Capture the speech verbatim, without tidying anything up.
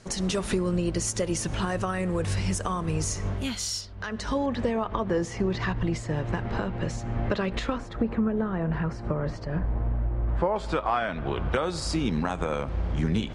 And Joffrey will need a steady supply of ironwood for his armies. Yes. I'm told there are others who would happily serve that purpose, but I trust we can rely on House Forrester. Forrester Ironwood does seem rather unique.